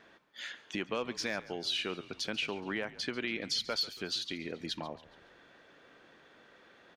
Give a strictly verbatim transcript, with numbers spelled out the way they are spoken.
The above examples show the potential reactivity and specificity of these molecules.